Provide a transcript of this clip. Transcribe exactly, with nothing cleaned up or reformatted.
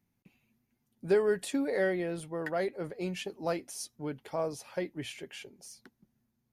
There were two areas where right of ancient lights would cause height restrictions.